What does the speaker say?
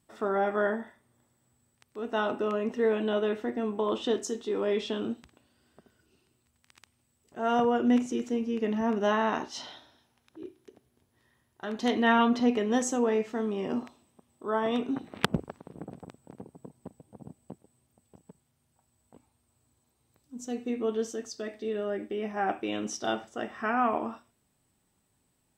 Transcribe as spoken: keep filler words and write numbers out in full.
forever without going through another freaking bullshit situation. Uh, what makes you think you can have that? I'm ta- now I'm taking this away from you, right? It's like people just expect you to like be happy and stuff. It's like, how?